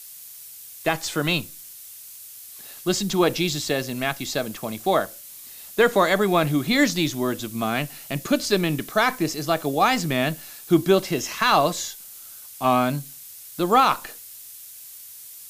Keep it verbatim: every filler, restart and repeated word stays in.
That's for me. Listen to what Jesus says in Matthew seven twenty-four. Therefore, everyone who hears these words of mine and puts them into practice is like a wise man who built his house on the rock.